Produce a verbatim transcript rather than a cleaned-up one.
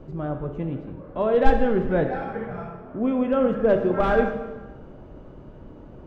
It's my opportunity. Oh, he doesn't respect. We we don't respect you, but if